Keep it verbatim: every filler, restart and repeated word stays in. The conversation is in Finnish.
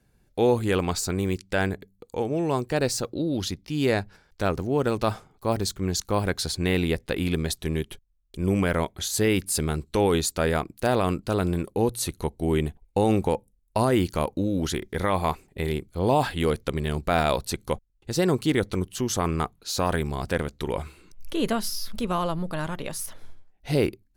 ohjelmassa, nimittäin mulla on kädessä uusi tie tältä vuodelta kahdeskymmeneskahdeksas neljättä ilmestynyt numero seitsemäntoista, ja täällä on tällainen otsikko kuin "Onko aika uusi raha?" eli lahjoittaminen on pääotsikko. Ja sen on kirjoittanut Susanna Sarimaa. Tervetuloa. Kiitos. Kiva olla mukana radiossa. Hei,